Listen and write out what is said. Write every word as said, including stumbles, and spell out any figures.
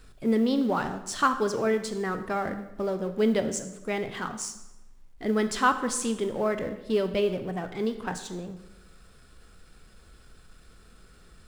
In the meanwhile, Top was ordered to mount guard below the windows of Granite House, and when Top received an order, he obeyed it without any questioning.